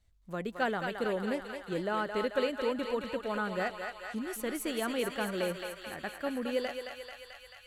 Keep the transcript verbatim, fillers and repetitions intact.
வடிகால் அமைக்கிறோம்னு எல்லா தெருக்களையும் தோண்டி போட்டுட்டு போனாங்க. இன்னும் சரி செய்யாம இருக்காங்களே, நடக்க முடியல.